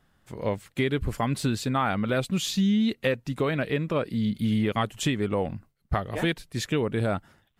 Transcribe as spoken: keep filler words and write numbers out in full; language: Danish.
at gætte på fremtidige scenarier, men lad os nu sige, at de går ind og ændrer i, i radio-tv-loven. Paragraf ja. et, de skriver det her.